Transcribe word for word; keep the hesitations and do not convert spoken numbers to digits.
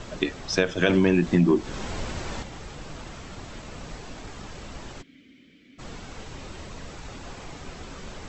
بس هي في الغالب من الاثنين دول.